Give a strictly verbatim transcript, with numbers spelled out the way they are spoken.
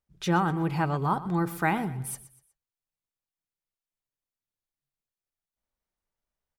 John would have a lot more friends.